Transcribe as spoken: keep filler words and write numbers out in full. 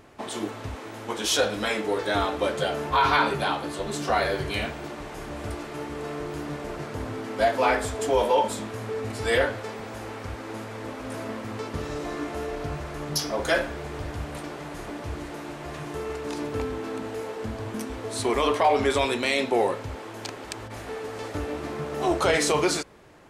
to with the shutting the main board down, but uh, I highly doubt it. So let's try it again. Backlights, twelve volts, it's there. Okay. So another problem is on the main board. Okay, so this is